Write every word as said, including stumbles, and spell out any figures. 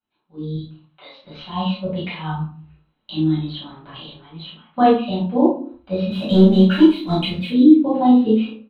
we the, the size will become n minus one by n minus one. For example, this is a matrix one, two, three, four, five, six,